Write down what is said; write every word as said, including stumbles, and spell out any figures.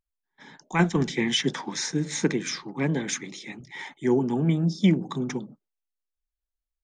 官凤田是土司赐给蜀官的水田，由农民义务耕种。